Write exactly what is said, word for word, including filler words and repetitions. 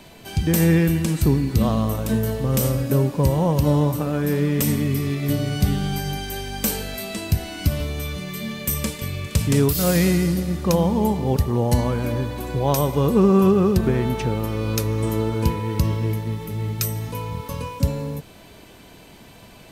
Đêm xuân dài mà đâu có hay, chiều nay có một loài hoa vỡ bên trời.